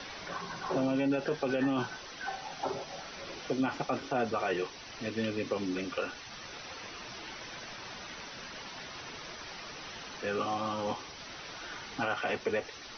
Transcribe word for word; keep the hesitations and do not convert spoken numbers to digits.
So maganda to pag ano, pag nasa kalsada kayo, medyo nyo din pang blinker. Pero nakaka-epileptic